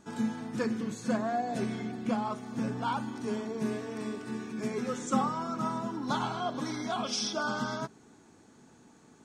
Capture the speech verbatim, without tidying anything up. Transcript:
Se tu sei caffè latte e io sono la brioche.